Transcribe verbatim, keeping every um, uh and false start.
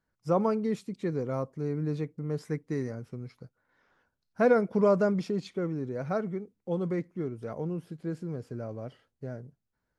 Zaman geçtikçe de rahatlayabilecek bir meslek değil yani sonuçta. Her an kuradan bir şey çıkabilir ya. Her gün onu bekliyoruz ya. Onun stresi mesela var. Yani